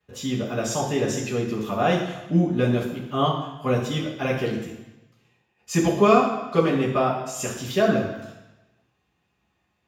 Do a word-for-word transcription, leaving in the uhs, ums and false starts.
relative à la santé et la sécurité au travail, ou la neuf mille un relative à la qualité. C'est pourquoi, comme elle n'est pas certifiable,